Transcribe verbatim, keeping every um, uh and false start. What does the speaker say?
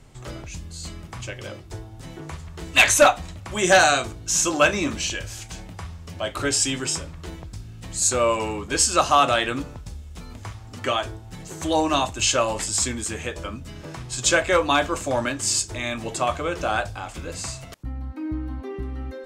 I should check it out. Next up, we have Selenium Shift by Chris Severson. So this is a hot item. Got flown off the shelves as soon as it hit them. So check out my performance and we'll talk about that after this.